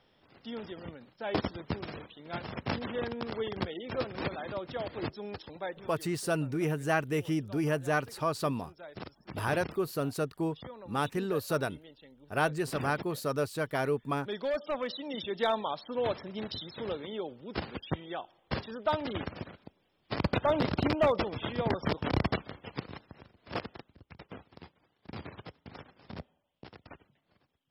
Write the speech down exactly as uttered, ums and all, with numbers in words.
弟兄姐妹们，再一次的祝你们平安。今天为每一个能够来到教会中崇拜。पछि सन् दुई हजार देखि दुई हजार छ सम्म भारतको संसदको माथिल्लो सदन राज्यसभाको सदस्यका रूपमा 美国社会心理学家马斯洛曾经提出了人有五种的需要。其实当你当你听到这种需要的时候，